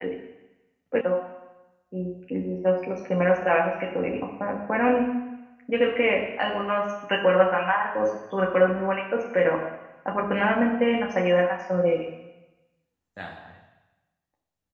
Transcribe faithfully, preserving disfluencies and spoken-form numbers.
Pues, y y los los primeros trabajos que tuvimos, fue fueron, yo creo que algunos recuerdos amargos, otros recuerdos muy bonitos, pero afortunadamente nos ayudan a sobrevivir. Claro.